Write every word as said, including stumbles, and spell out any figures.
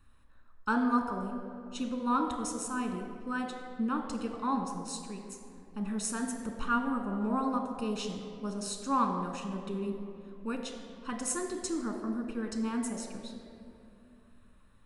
Unluckily, she belonged to a society pledged not to give alms in the streets, and her sense of the power of a moral obligation was a strong notion of duty, which had descended to her from her Puritan ancestors.